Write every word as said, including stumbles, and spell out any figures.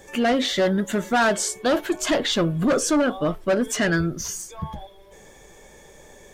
legislation provides no protection whatsoever for the tenants.